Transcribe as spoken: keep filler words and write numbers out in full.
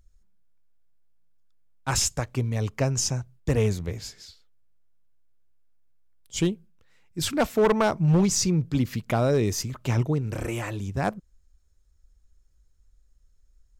hasta que me alcanza tres veces. ¿Sí? Es una forma muy simplificada de decir que algo en realidad